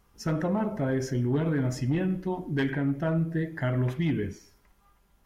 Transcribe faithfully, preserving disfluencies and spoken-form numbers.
Santa Marta es el lugar de nacimiento del cantante Carlos Vives.